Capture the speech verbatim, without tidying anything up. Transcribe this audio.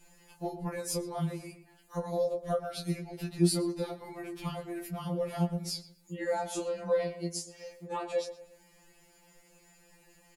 What ransom money? Are all the partners able to do so at that moment in time, and if not, what happens? You're absolutely right. It's not just